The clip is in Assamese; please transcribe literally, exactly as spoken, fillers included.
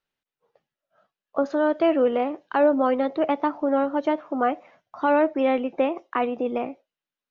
ওচৰতে ৰুলে আৰু মইনাটো এটা সোণৰ সঁজাত সুমাই ঘৰৰ পীৰালিতে আঁৰি দিলে।